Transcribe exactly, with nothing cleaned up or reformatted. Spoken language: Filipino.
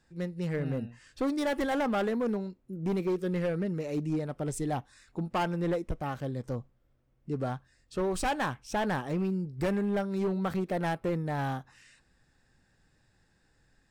ni Herman. Hmm. So, hindi natin alam. Malay mo, nung binigay ito ni Herman, may idea na pala sila kung paano nila itatackle nito. Diba? So, sana, sana, I mean, ganun lang yung makita natin na